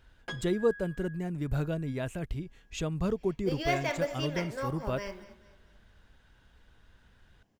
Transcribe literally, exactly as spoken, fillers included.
जैवतंत्रज्ञान विभागाने यासाठी शंभर कोटी रुपयांच्या अनुदान स्वरूपात